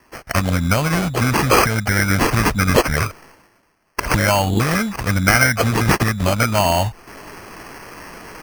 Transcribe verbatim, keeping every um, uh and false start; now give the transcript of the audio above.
on the melody Jesus showed during his ministry. If we all live in the manner Jesus did love us all,